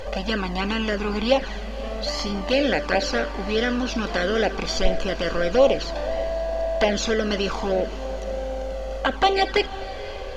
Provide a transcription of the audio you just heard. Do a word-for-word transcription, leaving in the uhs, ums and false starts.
Aquella mañana en la droguería, sin que en la casa hubiéramos notado la presencia de roedores. Tan solo me dijo: apáñate,